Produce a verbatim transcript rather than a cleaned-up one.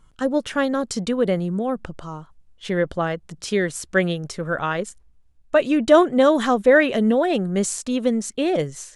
"I will try not to do it any more, Papa," she replied, the tears springing to her eyes. "But you don't know how very annoying Miss Stevens is,"